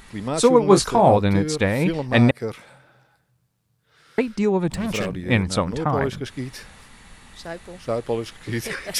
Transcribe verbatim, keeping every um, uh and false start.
So it was called in its day, and a great deal of attention in its own time. Zuidpool is geschied.